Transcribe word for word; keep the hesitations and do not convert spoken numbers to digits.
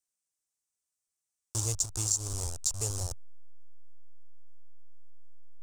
я тебе изменяю тебе надо